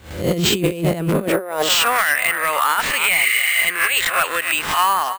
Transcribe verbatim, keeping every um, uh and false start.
and she bade them put her on shore and row off again, and wait what would befall.